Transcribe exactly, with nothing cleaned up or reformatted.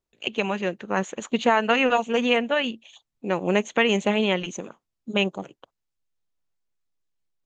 Eh, Qué emoción, tú vas escuchando y vas leyendo y no, una experiencia genialísima. Me encanta.